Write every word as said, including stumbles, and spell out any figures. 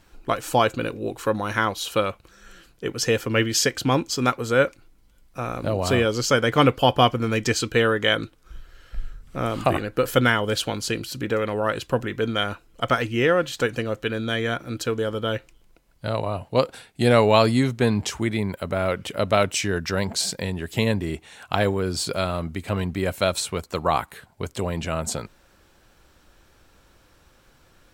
like five minute walk from my house for, it was here for maybe six months and that was it. Um, oh, wow. So yeah, as I say, they kind of pop up and then they disappear again. Um, huh. but, you know, but for now, this one seems to be doing all right. It's probably been there about a year. I just don't think I've been in there yet until the other day. Oh, wow. Well, you know, while you've been tweeting about about your drinks and your candy, I was um, becoming B F Fs with The Rock, with Dwayne Johnson.